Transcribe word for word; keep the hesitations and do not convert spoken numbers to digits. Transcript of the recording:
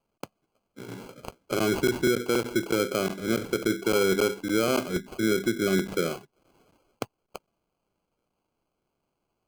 Alors, le fait que ça, c'est que, attends, là, ça fait que, là, celui-là, et celui-là, c'est dans l'histoire.